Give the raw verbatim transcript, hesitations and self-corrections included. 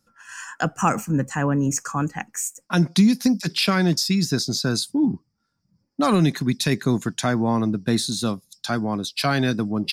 apart from the Taiwanese context. And do you think that China sees this and says, ooh, not only could we take over Taiwan on the basis of Taiwan as China, the one